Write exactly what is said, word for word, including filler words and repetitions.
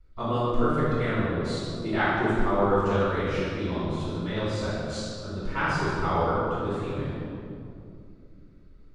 Among perfect animals, the active power of generation belongs to the male sex, and the passive power to the female.